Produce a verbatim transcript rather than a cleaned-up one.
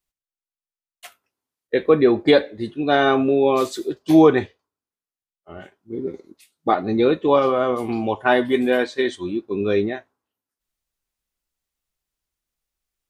Để có điều kiện thì chúng ta mua sữa chua này. Đấy, bạn thì nhớ cho một hai viên C sủi của người nhé.